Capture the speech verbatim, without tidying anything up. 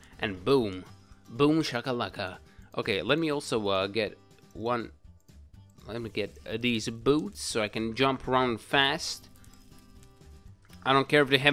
And boom. Boom shakalaka. Okay, let me also uh, get one... Let me get uh, these boots so I can jump around fast. I don't care if they have